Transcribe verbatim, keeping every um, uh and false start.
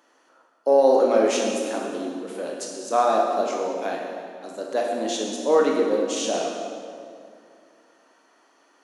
All emotions can be referred to desire, pleasure or pain, as the definitions already given show.